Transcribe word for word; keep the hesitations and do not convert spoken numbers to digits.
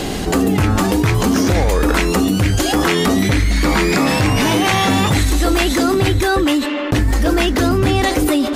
Gumi, gumi, gumi, gumi, gumi, raksi.